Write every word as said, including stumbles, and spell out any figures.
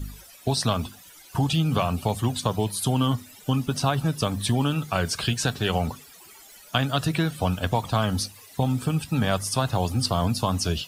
Russland. Putin warnt vor Flugverbotszone und bezeichnet Sanktionen als Kriegserklärung. Ein Artikel von Epoch Times vom fünften März zweitausendzweiundzwanzig.